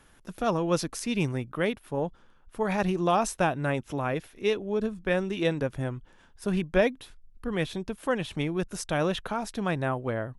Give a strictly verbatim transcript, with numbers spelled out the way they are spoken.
The fellow was exceedingly grateful, for had he lost that ninth life, it would have been the end of him, so he begged permission to furnish me with the stylish costume I now wear.